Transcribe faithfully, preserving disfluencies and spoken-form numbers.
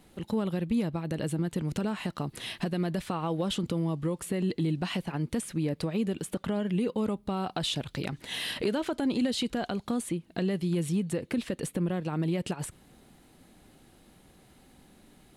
القوى الغربية بعد الأزمات المتلاحقة. هذا ما دفع واشنطن وبروكسل للبحث عن تسوية تعيد الاستقرار لأوروبا الشرقية، إضافة إلى الشتاء القاسي الذي يزيد كلفة استمرار العمليات العسكرية